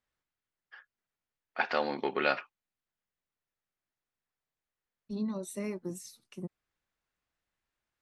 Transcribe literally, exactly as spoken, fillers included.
Ha estado muy popular. Y no sé, pues que